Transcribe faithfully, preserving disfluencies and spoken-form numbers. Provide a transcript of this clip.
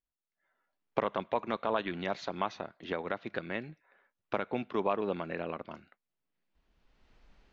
Però tampoc no cal allunyar-se massa geogràficament per a comprovar-ho de manera alarmant.